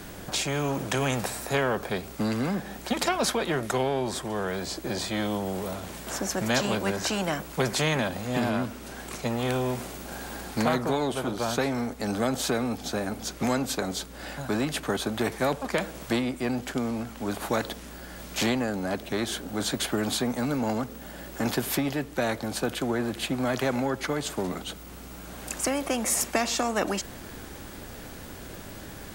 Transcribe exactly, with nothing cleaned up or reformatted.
You doing therapy. Mm-hmm. Can you tell us what your goals were as, as you uh, this is with met G with, with Gina? With Gina, yeah. Mm-hmm. Can you My goals were the same in one sense, one sense uh, with each person, to help okay. be in tune with what Gina, in that case, was experiencing in the moment, and to feed it back in such a way that she might have more choicefulness. Is there anything special that we